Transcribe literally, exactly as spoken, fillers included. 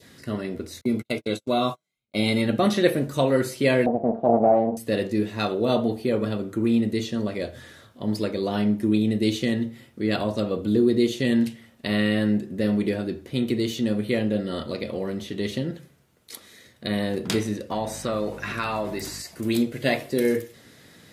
It's coming with screen protector as well. And in a bunch of different colors here, different color variants that I do have available here. We have a green edition, like a almost like a lime green edition. We also have a blue edition, and then we do have the pink edition over here, and then uh, like an orange edition. And this is also how the screen protector